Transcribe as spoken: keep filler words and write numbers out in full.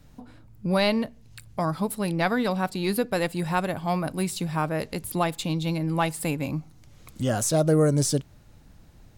When, or hopefully never, you'll have to use it, but if you have it at home, at least you have it. It's life-changing and life-saving. Yeah, sadly, we're in this situation